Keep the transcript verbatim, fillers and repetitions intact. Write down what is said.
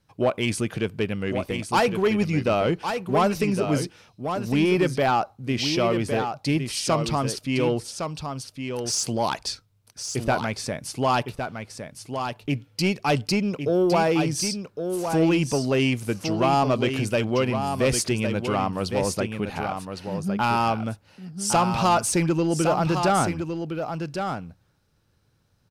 what easily could have been a movie what thing. I agree with you though. I agree one of the things though, that was one of the weird was about this show is that it did sometimes feel did sometimes feel slight. Slight. If that makes sense, like if that makes sense, like it did. I didn't it always, did, I didn't always fully believe the fully drama believe because they weren't investing in the drama as well as they could have. As well as they could um, have. Mm-hmm. Some um, parts seemed a little bit underdone. Seemed a little bit underdone.